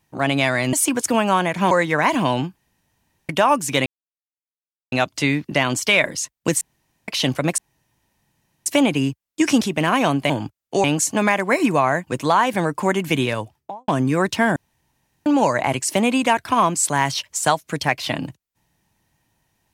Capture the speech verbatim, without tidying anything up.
running errands, see what's going on at home, or you're at home, your dog's getting up to downstairs. With action from Xfinity, you can keep an eye on things or things no matter where you are with live and recorded video all on your terms. Learn more at Xfinity dot com slash self-protection.